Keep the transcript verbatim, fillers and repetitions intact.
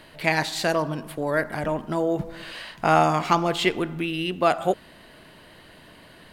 cash settlement for it. I don't know uh, how much it would be, but hope